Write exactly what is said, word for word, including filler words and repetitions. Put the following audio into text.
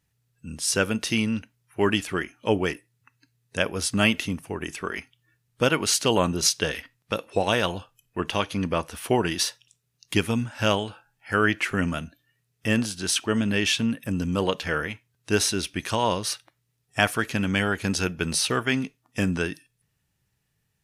in seventeen forty-three. Oh, wait, that was nineteen forty-three. But it was still on this day. But while we're talking about the forties, give 'em hell, Harry Truman ends discrimination in the military. This is because African Americans had been serving in the